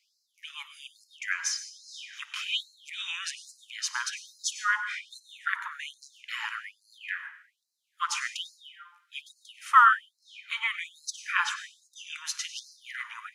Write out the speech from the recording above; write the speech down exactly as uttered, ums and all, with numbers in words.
Begin email address. Okay, if you're using this message start, we recommend you add a reminder. Once you're done, you can confirm, and your new password will be used to join a new